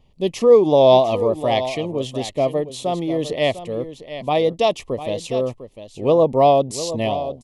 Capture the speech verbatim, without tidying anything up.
The true law of refraction was discovered some years after by a Dutch professor, Willebrord Snell.